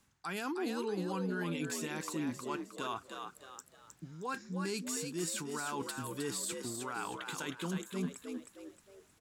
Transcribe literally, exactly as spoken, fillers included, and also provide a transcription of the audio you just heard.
I am a little am wondering exactly, exactly what the... What, what makes, makes this route this route? Because I don't think...